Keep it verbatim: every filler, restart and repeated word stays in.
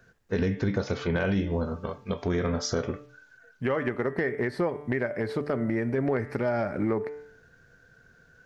eléctricas al final y bueno, no, no pudieron hacerlo. Yo, yo creo que eso, mira, eso también demuestra lo que